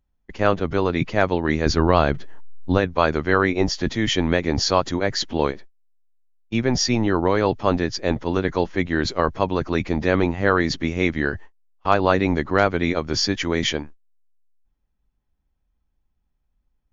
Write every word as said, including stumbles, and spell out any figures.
Accountability cavalry has arrived, led by the very institution Meghan sought to exploit. Even senior royal pundits and political figures are publicly condemning Harry's behavior, highlighting the gravity of the situation.